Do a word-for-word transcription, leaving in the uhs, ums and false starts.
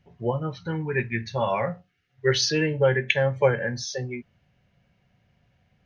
one of them with a guitar, were sitting by the campfire and singing.